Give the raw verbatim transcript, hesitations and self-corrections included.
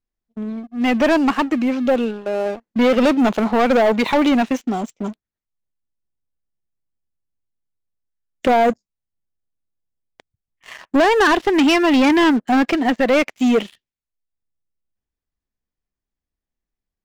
مم. نادرا ما حد بيفضل آه، بيغلبنا في الحوار ده او بيحاول ينافسنا اصلا. ف لا انا عارفه ان هي مليانه اماكن اثريه كتير.